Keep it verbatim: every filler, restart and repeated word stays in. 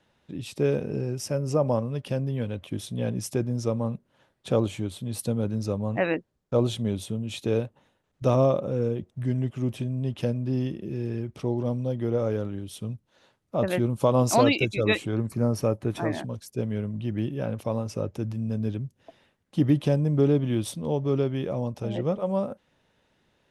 İşte e, sen zamanını kendin yönetiyorsun. Yani istediğin zaman çalışıyorsun, istemediğin zaman Evet. çalışmıyorsun. İşte daha e, günlük rutinini kendi e, programına göre ayarlıyorsun. Evet. Atıyorum falan Onu saatte gö- çalışıyorum, filan saatte aynen. çalışmak istemiyorum gibi. Yani falan saatte dinlenirim gibi kendin bölebiliyorsun. O böyle bir avantajı Evet. var ama